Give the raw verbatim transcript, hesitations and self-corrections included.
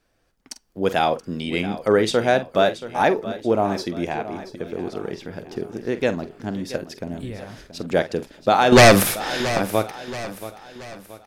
without needing without Eraserhead, but Eraserhead, I but would honestly be happy if it was Eraserhead too. Again, like kind of you said, it's kind of yeah. subjective. But I love, I love, I fuck, I love, I love.